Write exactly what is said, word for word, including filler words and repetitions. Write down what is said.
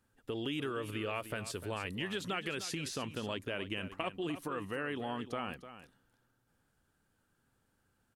the leader of the offensive line. You're just not going to see something like that again, probably for a very long time.